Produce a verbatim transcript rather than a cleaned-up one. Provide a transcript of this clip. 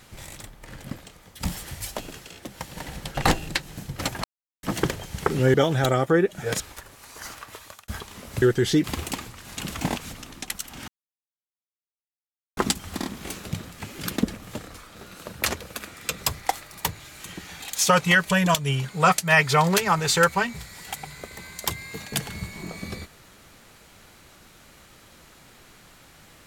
Know your belt and how to operate it? Yes. Here with your seat. Start the airplane on the left mags only on this airplane.